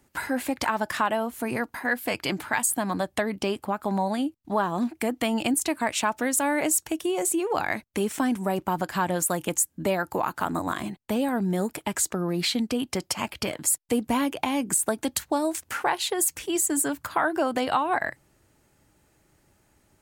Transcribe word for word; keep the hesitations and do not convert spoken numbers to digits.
Perfect avocado for your perfect impress them on the third date guacamole? Well, good thing Instacart shoppers are as picky as you are. They find ripe avocados like it's their guac on the line. They are milk expiration date detectives. They bag eggs like the twelve precious pieces of cargo they are.